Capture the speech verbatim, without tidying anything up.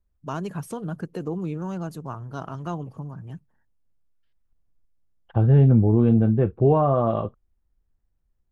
많이 갔었나? 그때 너무 유명해가지고 안 가, 안 가고 뭐 그런 거 아니야? 자세히는 모르겠는데, 보아